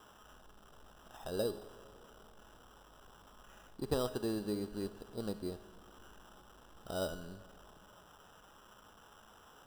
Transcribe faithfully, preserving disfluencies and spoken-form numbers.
Hello. You can also do this with images. Um,